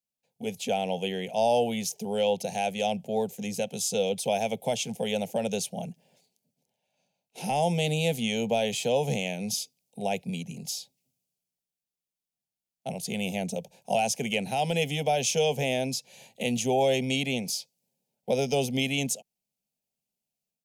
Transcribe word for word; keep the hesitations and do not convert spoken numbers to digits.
with John O'Leary. Always thrilled to have you on board for these episodes. So I have a question for you on the front of this one. How many of you, by a show of hands, like meetings? I don't see any hands up. I'll ask it again. How many of you, by a show of hands, enjoy meetings? Whether those meetings